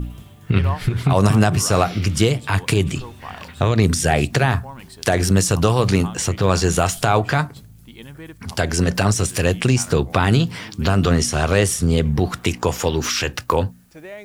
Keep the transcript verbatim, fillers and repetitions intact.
A ona napísala, kde a kedy. Hovorím, zajtra? Tak sme sa dohodli, sa to volá, že zastávka, tak sme tam sa stretli s tou pani, Dan donesla resne, buchty, kofolu, všetko.